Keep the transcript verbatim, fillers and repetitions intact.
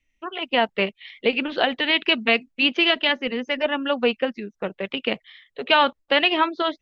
जरूर लेके आते हैं। लेकिन उस अल्टरनेट के बैक पीछे का क्या सीन है, जैसे अगर हम लोग व्हीकल्स यूज करते हैं, ठीक है, तो क्या होता है ना कि हम सोचते